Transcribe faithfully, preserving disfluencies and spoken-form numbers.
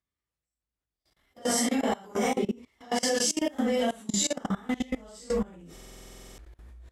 La senyora Corelli exercia també la funció de mànager del seu marit.